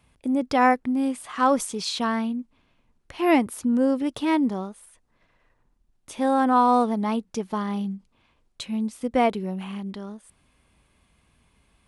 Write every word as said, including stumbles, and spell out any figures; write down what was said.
In the darkness houses shine, parents move the candles, till on all the night divine turns the bedroom handles.